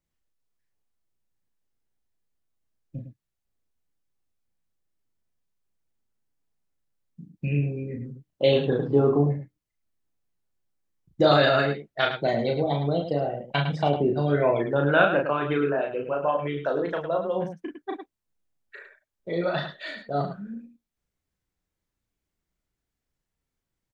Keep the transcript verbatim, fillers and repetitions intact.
Ừ, em được chưa cũng trời ơi đặt là em cũng ăn mấy trời, ăn xong thì thôi rồi lên lớp là coi như là được quả bom nguyên tử ở trong lớp luôn. Em ạ. Đó.